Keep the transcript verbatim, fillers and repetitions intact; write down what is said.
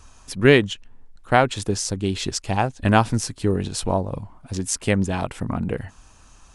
Its bridge crouches the sagacious cat and often secures a swallow as it skims out from under.